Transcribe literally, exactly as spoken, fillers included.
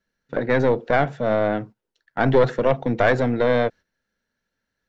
في اجازه وبتاع، فعندي وقت فراغ كنت عايز املاه